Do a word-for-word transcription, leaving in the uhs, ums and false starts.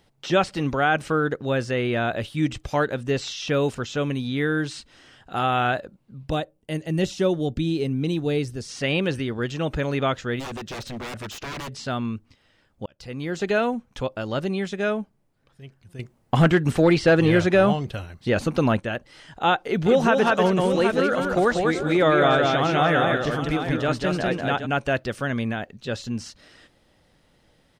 Justin Bradford was a uh, a huge part of this show for so many years. Uh, but and, and this show will be in many ways the same as the original Penalty Box Radio that Justin Bradford started some, what, ten years ago? twelve, eleven years ago? I think I think one hundred forty-seven yeah, years ago? A long time. Yeah, something like that. Uh, it will it have, will its, have own its own flavor, flavor of course. course. We, we are, uh, Sean and I are, are different people from Justin. Justin uh, not, not that different. I mean, not, Justin's